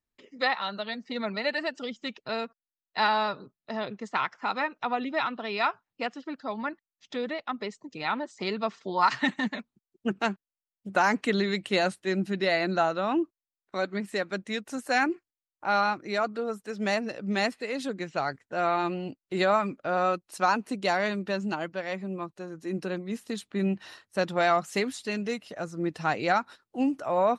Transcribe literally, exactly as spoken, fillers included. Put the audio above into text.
bei anderen Firmen, wenn ich das jetzt richtig äh, äh, gesagt habe. Aber liebe Andrea, herzlich willkommen. Stell dir am besten gerne selber vor. Danke, liebe Kerstin, für die Einladung. Freut mich sehr, bei dir zu sein. Äh, ja, du hast das me- meiste eh schon gesagt. Ähm, ja, äh, zwanzig Jahre im Personalbereich und mache das jetzt interimistisch, bin seit heuer auch selbstständig, also mit H R und auch